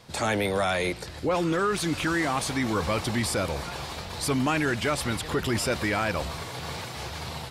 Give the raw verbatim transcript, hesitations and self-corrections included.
Timing right. While nerves and curiosity were about to be settled, some minor adjustments quickly set the idol.